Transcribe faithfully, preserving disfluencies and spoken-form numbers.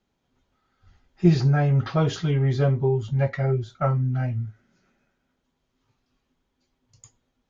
His name closely resembles Necho's own name.